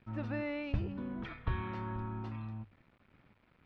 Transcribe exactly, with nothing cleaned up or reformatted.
to be.